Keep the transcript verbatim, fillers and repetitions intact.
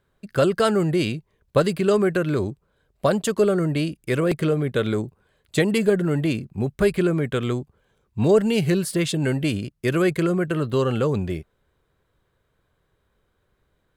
కల్కా నుండి పది కిలోమీటర్లు, పంచకుల నుండి ఇరవై కిలోమీటర్లు, చండీగఢ్ నుండి ముప్పై కిలోమీటర్లు, మోర్ని హిల్ స్టేషన్ నుండి ఇరవై కిలోమీటర్ల దూరంలో ఉంది.